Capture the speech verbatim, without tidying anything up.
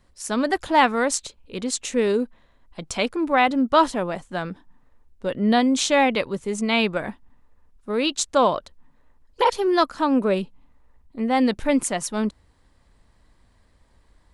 Some of the cleverest, it is true, had taken bread and butter with them, but none shared it with his neighbour, for each thought, "Let him look hungry, and then the princess won't